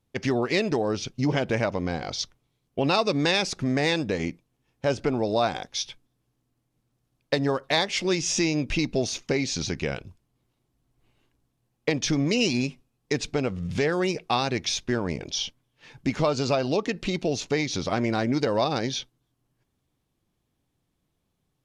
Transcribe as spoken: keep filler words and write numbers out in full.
If you were indoors, you had to have a mask. Well, now the mask mandate has been relaxed, and you're actually seeing people's faces again. And to me, it's been a very odd experience, because as I look at people's faces, I mean, I knew their eyes.